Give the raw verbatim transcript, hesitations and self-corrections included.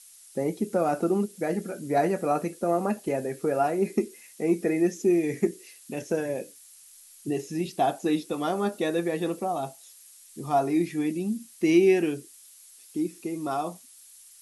Tem que tomar, todo mundo que viaja pra, viaja pra lá tem que tomar uma queda. E foi lá e entrei nesse, nessa, nesses status aí de tomar uma queda viajando pra lá. Eu ralei o joelho inteiro. Fiquei, fiquei mal.